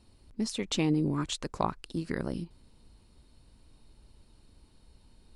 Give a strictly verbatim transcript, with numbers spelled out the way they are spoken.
Mister Channing watched the clock eagerly.